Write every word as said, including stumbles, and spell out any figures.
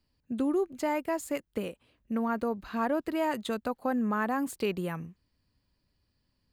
ᱫᱩᱲᱩᱵ ᱡᱟᱭᱜᱟ ᱥᱮᱫᱛᱮ ᱱᱚᱣᱟ ᱫᱚ ᱵᱷᱟᱨᱚᱛ ᱨᱮᱭᱟᱜ ᱡᱚᱛᱚᱠᱷᱚᱱ ᱢᱟᱨᱟᱝ ᱥᱴᱮᱰᱤᱭᱟᱢ ᱾